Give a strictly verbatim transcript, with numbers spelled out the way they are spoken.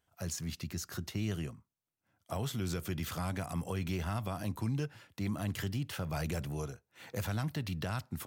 als wichtiges Kriterium. Auslöser für die Frage am EuGH war ein Kunde, dem ein Kredit verweigert wurde. Er verlangte die Daten